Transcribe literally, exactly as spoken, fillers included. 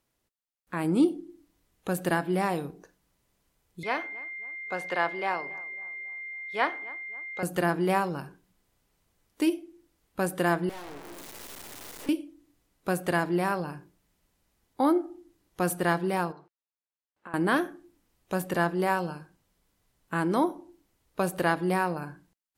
Они поздравляют. Я поздравлял. Я поздравляла. Ты поздравлял. Ты поздравляла. Он поздравлял. Она поздравляла. Оно поздравляло.